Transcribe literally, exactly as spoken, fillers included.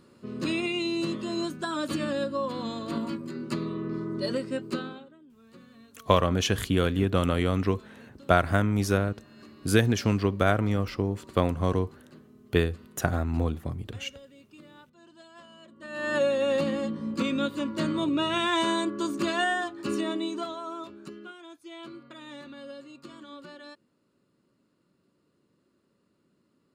Y que yo estaba ciego te dejé para luego. آرامش خیالی دانایان رو برهم میزد، ذهنشون رو برمی آشفت و اونها رو به تأمل وامی داشت.